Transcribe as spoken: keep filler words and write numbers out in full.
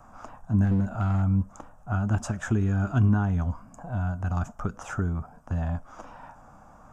and then um, uh, that's actually a, a nail uh, that I've put through there.